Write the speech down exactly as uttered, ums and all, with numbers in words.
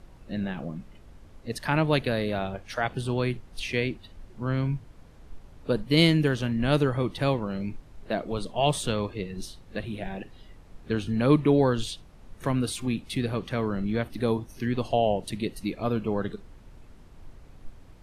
in that one. It's kind of like a uh, trapezoid-shaped room. But then there's another hotel room that was also his, that he had. There's no doors from the suite to the hotel room. You have to go through the hall to get to the other door to go